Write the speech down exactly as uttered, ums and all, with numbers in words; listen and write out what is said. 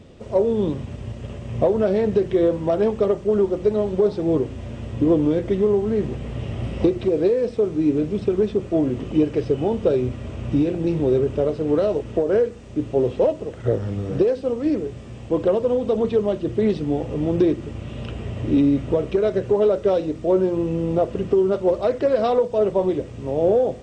A, un, a una gente que maneja un carro público que tenga un buen seguro. Digo, no es que yo lo obligo, es que de eso él vive, es de un servicio público, y el que se monta ahí, y él mismo debe estar asegurado, por él y por los otros. De eso él vive, porque a nosotros nos gusta mucho el machepismo, el mundito, y cualquiera que coge la calle pone una fritura, una cosa, hay que dejarlo a un padre de familia. No.